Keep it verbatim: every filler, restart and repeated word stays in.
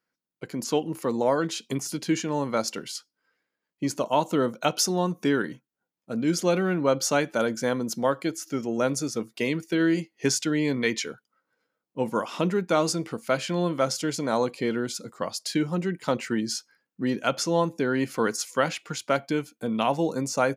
a consultant for large institutional investors. He's the author of Epsilon Theory, a newsletter and website that examines markets through the lenses of game theory, history, and nature. Over one hundred thousand professional investors and allocators across two hundred countries read Epsilon Theory for its fresh perspective and novel insights